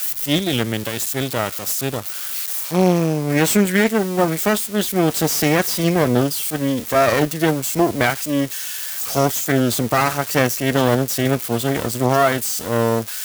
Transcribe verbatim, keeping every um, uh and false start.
delelementer i spil, der, der sætter. Uh, jeg synes virkelig, når vi først hvis vi må tage sære-temaer med, fordi der er alle de der små mærkelige kortspil, som bare har kasket et eller andet tema på sig. Altså du har et, øh,